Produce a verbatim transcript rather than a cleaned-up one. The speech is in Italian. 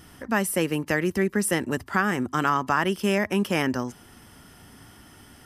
by saving thirty-three percent with Prime on all body care and candles.